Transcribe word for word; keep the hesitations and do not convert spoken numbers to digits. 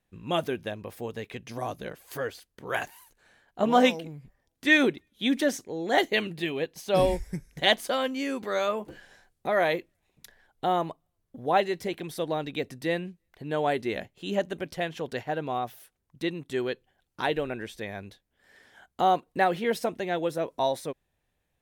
mothered them before they could draw their first breath. I'm Whoa. like, dude, you just let him do it, so that's on you, bro. All right. Um, why did it take him so long to get to Din? No idea. He had the potential to head him off, didn't do it. I don't understand. Um, now, here's something I was also...